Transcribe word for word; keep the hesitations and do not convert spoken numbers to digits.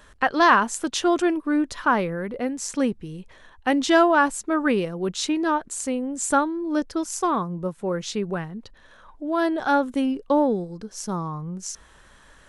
At last the children grew tired and sleepy, and Joe asked Maria would she not sing some little song before she went, one of the old songs.